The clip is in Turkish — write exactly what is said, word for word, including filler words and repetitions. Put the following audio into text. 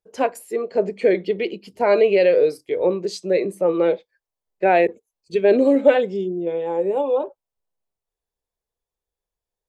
Taksim, Kadıköy gibi iki tane yere özgü. Onun dışında insanlar gayet ve normal giyiniyor yani ama